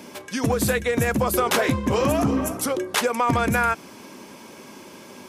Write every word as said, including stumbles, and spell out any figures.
You was shaking that for some paper. Took your mama nine.